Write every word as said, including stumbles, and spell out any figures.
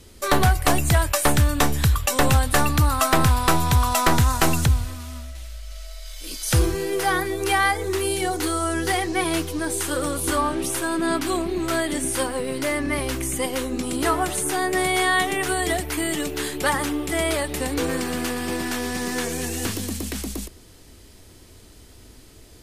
Bakacaksın bu adama. İçimden gelmiyordur demek nasıl zor sana bunları söylemek. Sevmiyorsan eğer bırakırım ben de yakanı.